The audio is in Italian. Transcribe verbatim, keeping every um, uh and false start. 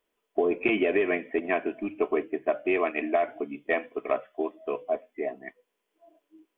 poiché gli aveva insegnato tutto quel che sapeva nell'arco di tempo trascorso assieme.